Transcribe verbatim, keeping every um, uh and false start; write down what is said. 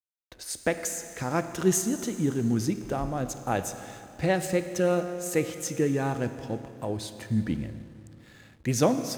Spex charakterisierte ihre Musik damals als perfekter sechziger Jahre Pop aus Tübingen. Die Songs